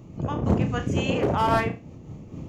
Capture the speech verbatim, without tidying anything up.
म पुगेपछि